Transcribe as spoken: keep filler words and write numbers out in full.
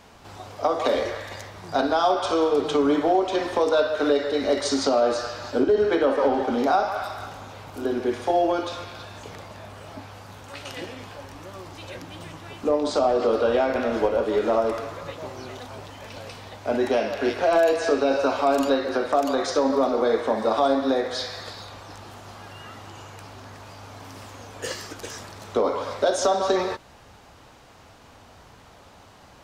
Okay, and now to, to reward him for that collecting exercise, a little bit of opening up, a little bit forward, long side or diagonal, whatever you like. And again, prepared so that the hind leg, the front legs don't run away from the hind legs. Good. That's something